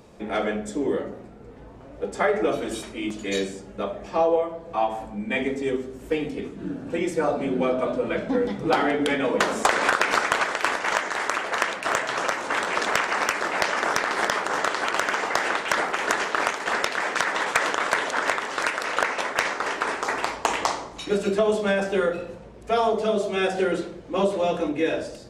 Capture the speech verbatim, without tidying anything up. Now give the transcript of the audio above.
Aventura. The title of his speech is The Power of Negative Thinking. Please help me welcome to the lecture, Larry Benowitz. Mister Toastmaster, fellow Toastmasters, most welcome guests.